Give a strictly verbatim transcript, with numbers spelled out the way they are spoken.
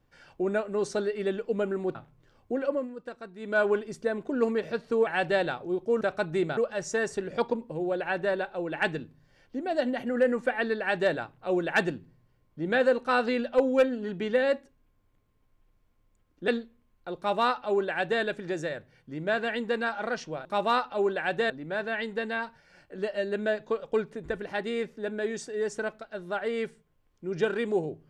ونوصل إلى الأمم المتقدمة، والأمم المتقدمة والإسلام كلهم يحثوا عدالة ويقول تقدمة أساس الحكم هو العدالة أو العدل. لماذا نحن لا نفعل العدالة أو العدل؟ لماذا القاضي الأول للبلاد للقضاء أو العدالة في الجزائر؟ لماذا عندنا الرشوة قضاء أو العدالة؟ لماذا عندنا لما قلت أنت في الحديث لما يسرق الضعيف نجرمه،